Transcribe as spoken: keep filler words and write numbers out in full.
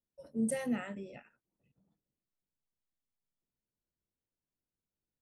你在哪里呀？